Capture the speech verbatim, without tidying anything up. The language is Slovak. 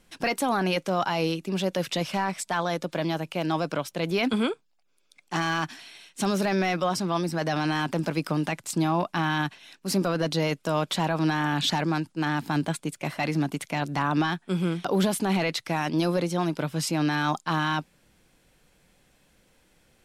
Predsa len je to aj tým, že je to v Čechách, stále je to pre mňa také nové prostredie. Uh-huh. A samozrejme, bola som veľmi zvedavá na ten prvý kontakt s ňou a musím povedať, že je to čarovná, šarmantná, fantastická, charizmatická dáma. Uh-huh. Úžasná herečka, neuveriteľný profesionál a